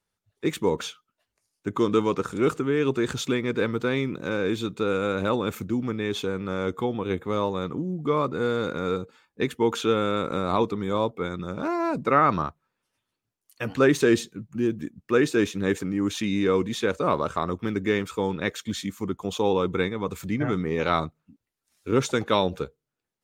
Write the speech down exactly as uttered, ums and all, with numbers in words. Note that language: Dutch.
Xbox. Er, kon, er wordt een geruchtenwereld in geslingerd en meteen uh, is het uh, hel en verdoemenis en uh, kommer ik wel en oeh god, uh, uh, Xbox uh, uh, houdt ermee op en uh, ah, drama. En PlayStation, de, de, PlayStation heeft een nieuwe C E O die zegt, ah, wij gaan ook minder games gewoon exclusief voor de console uitbrengen, want daar verdienen ja. we meer aan. Rust en kalmte.